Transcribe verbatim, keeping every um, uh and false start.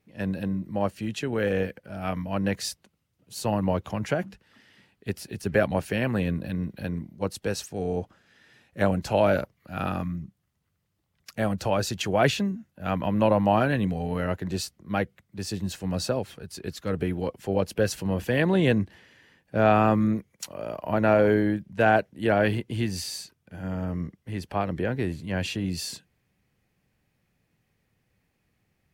and, and my future, where um, I next sign my contract. It's it's about my family and, and, and what's best for our entire um, our entire situation. Um, I'm not on my own anymore, where I can just make decisions for myself. It's it's got to be what for what's best for my family, and um, I know that you know his um, his partner Bianca, you know she's